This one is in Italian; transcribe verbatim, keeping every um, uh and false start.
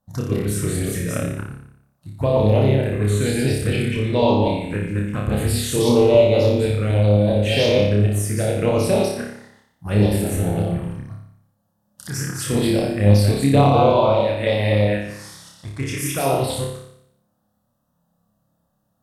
Università. Qua con la mia professione delle specifici luoghi per diventare professore, super cioè l'università grossa, ma io non sto facendo più. È assurdità, però è che ci stava